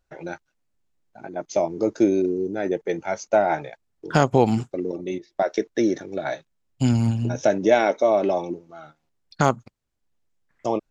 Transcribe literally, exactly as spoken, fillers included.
นะอันดับสองก็คือน่าจะเป็นพาสต้าเนี่ยครับผมกรวมมีสปาเกตตี้ทั้งหลายอืมลาซานญ่าก็ลองลงมาครับ